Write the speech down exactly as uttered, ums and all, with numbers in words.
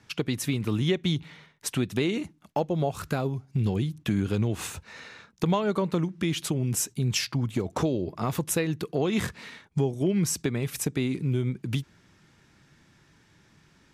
Das ist ein bisschen wie in der Liebe. Es tut weh, aber macht auch neue Türen auf. Der Mario Gantalupi ist zu uns ins Studio gekommen. Er erzählt euch, warum es beim F C B nicht mehr weiter